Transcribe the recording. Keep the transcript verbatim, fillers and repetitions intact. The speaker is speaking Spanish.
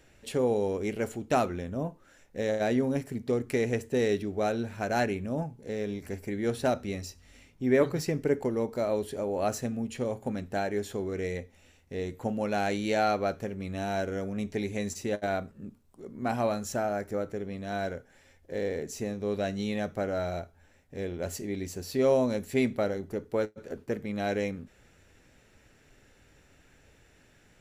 hecho irrefutable, ¿no? Eh, hay un escritor que es este Yuval Harari, ¿no? El que escribió Sapiens. Y veo que siempre coloca o, o hace muchos comentarios sobre eh, cómo la I A va a terminar, una inteligencia más avanzada que va a terminar eh, siendo dañina para eh, la civilización, en fin, para que pueda terminar en